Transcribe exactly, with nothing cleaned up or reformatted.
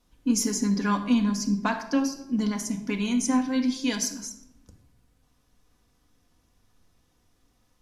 y se centró en los impactos de las experiencias religiosas.